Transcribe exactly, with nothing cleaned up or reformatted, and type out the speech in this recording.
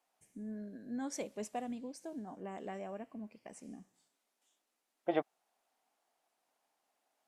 Mm, no sé, pues para mi gusto no, la, la de ahora como que casi no. Pues yo